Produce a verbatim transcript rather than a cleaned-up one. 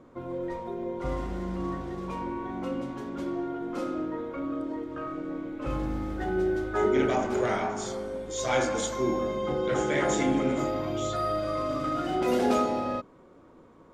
Forget about the crowds, the size of the school, their fancy uniforms.